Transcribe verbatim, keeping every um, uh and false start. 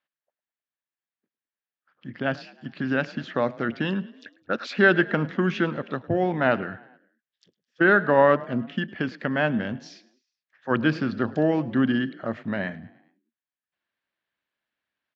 Ecclesiastes twelve thirteen. Let us hear the conclusion of the whole matter. Fear God and keep his commandments, for this is the whole duty of man.